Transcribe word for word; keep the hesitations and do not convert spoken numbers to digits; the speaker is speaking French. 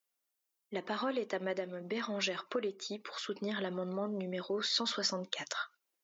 La parole est à Madame Bérengère Poletti, pour soutenir l'amendement numéro cent soixante-quatre.